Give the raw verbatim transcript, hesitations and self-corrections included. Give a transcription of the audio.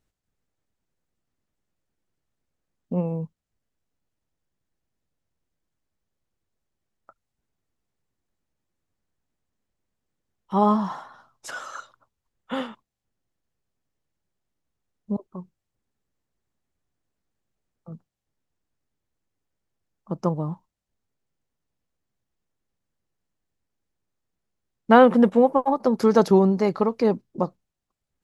음, 아, 뭐, 어, 어떤 거요? 나는 근데 붕어빵 호떡 둘 다 좋은데 그렇게 막